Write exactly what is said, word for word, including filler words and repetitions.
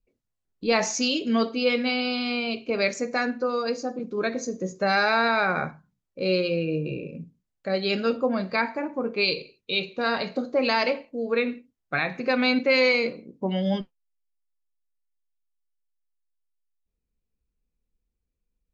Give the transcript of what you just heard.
Y así no tiene que verse tanto esa pintura que se te está eh, cayendo como en cáscara, porque esta, estos telares cubren prácticamente como un